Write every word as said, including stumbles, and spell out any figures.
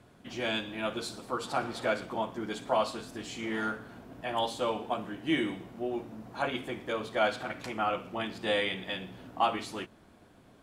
And, you know, this is the first time these guys have gone through this process this year, and also under you. Well, how do you think those guys kind of came out of Wednesday, and, and obviously